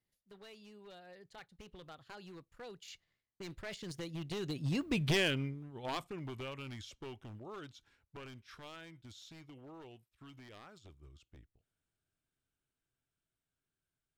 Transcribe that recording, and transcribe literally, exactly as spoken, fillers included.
the way you uh, talk to people about how you approach the impressions that you do, that you begin often without any spoken words, but in trying to see the world through the eyes of those people.